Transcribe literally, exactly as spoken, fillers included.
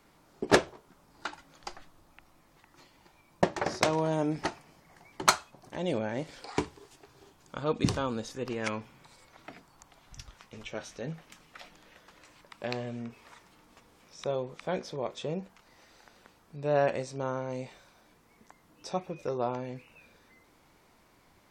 So, um, anyway, I hope you found this video interesting. Um, so, thanks for watching. There is my top of the line